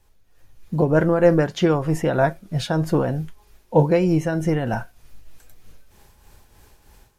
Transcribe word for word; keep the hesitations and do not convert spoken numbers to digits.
Gobernuaren bertsio ofizialak esan zuen hogei izan zirela.